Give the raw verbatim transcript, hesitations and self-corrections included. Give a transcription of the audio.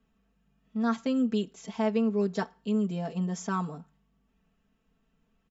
Nothing beats having Rojak India in the summer.